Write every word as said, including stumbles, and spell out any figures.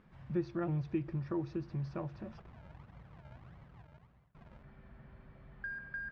This runs the control system self-test.